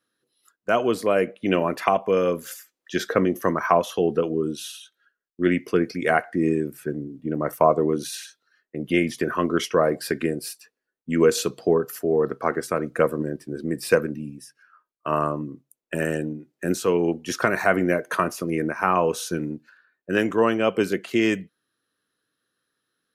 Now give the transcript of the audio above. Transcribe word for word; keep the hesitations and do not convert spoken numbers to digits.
that was like, you know, on top of just coming from a household that was really politically active. And, you know, my father was engaged in hunger strikes against U S support for the Pakistani government in his mid seventies. Um, and, and so just kind of having that constantly in the house, and, and then growing up as a kid,